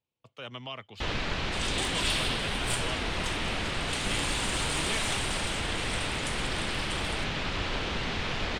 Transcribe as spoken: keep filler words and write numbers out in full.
Ottajamme Markus.